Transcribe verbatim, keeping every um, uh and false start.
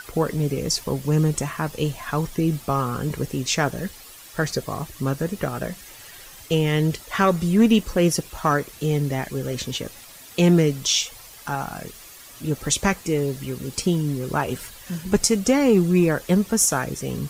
important it is for women to have a healthy bond with each other, first of all, mother to daughter, and how beauty plays a part in that relationship. Image, uh, your perspective, your routine, your life. Mm-hmm. But today we are emphasizing